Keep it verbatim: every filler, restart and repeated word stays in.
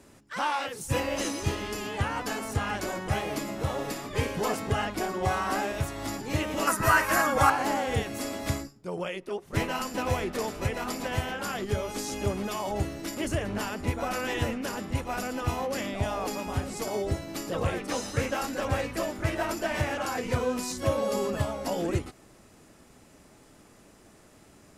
I've seen the other side of rainbow. It was black and white. It was black and white. The way to freedom, the way to freedom that I used to know is in a deeper, in a deeper knowing of my soul. The way to freedom, the way to freedom that I used to know.